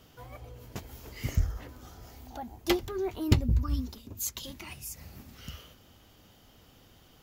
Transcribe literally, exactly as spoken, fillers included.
but deeper in the blankets. Okay, guys.